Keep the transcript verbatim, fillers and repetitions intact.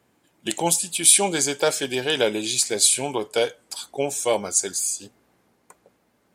Les constitutions des États fédérés et la législation doivent être conformes à celles-ci.